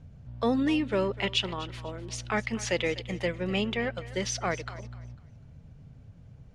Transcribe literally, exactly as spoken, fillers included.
Only row echelon forms are considered in the remainder of this article.